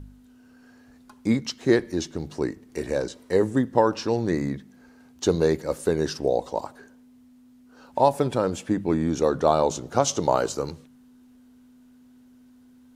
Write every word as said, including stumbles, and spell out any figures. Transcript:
Each kit is complete. It has every part you'll need to make a finished wall clock. Oftentimes people use our dials and customize them,